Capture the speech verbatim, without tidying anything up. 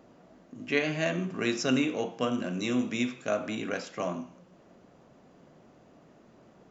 Jahiem recently opened A New Beef Galbi Restaurant